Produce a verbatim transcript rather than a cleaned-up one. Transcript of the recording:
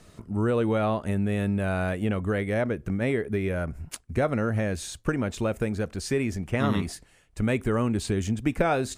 really well. And then, uh, you know, Greg Abbott, the mayor, the uh, governor, has pretty much left things up to cities and counties mm-hmm. to make their own decisions because